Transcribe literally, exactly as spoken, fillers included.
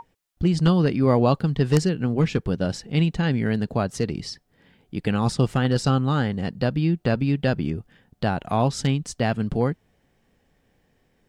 Please know that you are welcome to visit and worship with us anytime you're in the Quad Cities. You can also find us online at w w w dot all saints davenport